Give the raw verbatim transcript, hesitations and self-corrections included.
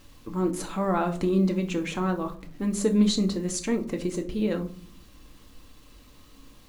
once horror of the individual Shylock, and submission to the strength of his appeal.